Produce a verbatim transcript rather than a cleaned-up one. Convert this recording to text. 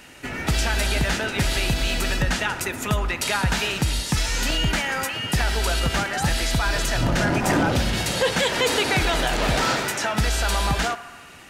Trying to get a million, baby, with an adopted flow that God gave me. Me now. Tell whoever runners that they spot us temporary till I... I think I got that one. Tell Miss I'm on my well.